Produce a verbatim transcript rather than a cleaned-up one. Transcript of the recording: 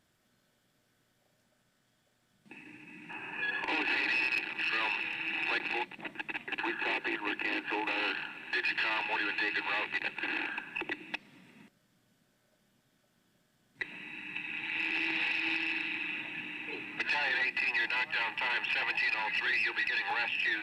We copied, we're canceled. Uh, Digicom won't even take a route yet. Battalion eighteen, your knockdown time seventeen oh three. You'll be getting rescued